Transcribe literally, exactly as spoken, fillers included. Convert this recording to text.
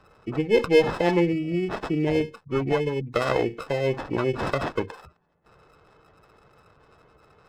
This is the family used to make the yellow dye called white phosphate.